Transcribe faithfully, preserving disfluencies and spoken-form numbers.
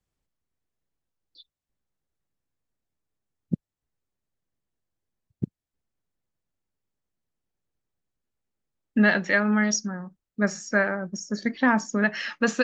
لا، دي أول مرة أسمعه. بس بس فكرة عسولة. بس